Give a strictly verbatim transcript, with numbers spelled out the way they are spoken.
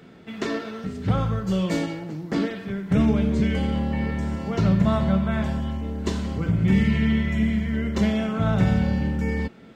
Cover low if you're going to win a manga match with me.